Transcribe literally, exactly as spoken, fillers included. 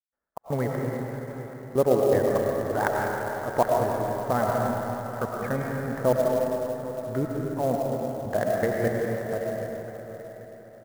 Only little bit of that apartment silence for turns himself boots on that basic